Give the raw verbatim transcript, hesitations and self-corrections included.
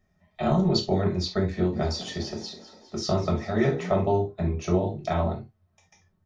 Allen was born in Springfield, Massachusetts, the son of Harriet Trumbull and Joel Allen.